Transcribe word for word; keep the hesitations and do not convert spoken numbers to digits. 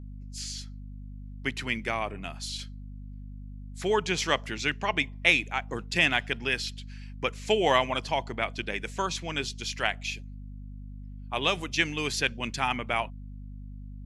between God and us. Four disruptors. There are probably eight or ten I could list, but four I want to talk about today. The first one is distraction. I love what Jim Lewis said one time about